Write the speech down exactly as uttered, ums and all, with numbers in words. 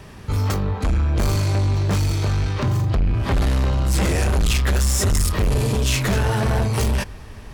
Девочка, сестричка.